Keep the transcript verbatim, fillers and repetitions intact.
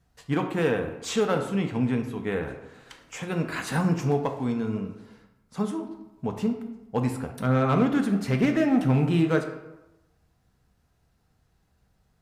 이렇게 치열한 순위 경쟁 속에 최근 가장 주목받고 있는 선수? 뭐 팀? 어디 있을까요? 아, 아무래도 지금 재개된 경기가